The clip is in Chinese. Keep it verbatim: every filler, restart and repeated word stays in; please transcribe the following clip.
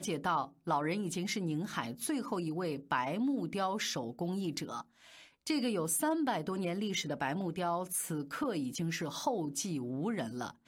解到老人已经是宁海最后一位白木雕手工艺者。这个有三百多年历史的白木雕，此刻已经是后继无人了。